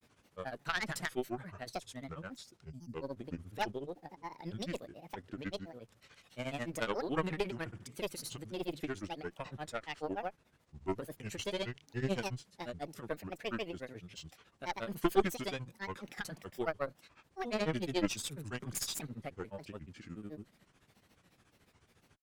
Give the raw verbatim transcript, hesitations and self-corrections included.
contact assessment will be available immediately, effectively, immediately. And uh, what I'm going to do is to the native features segment contact for both interested in and from the previous versions. Focus then on contact for one minute is just to bring some technology to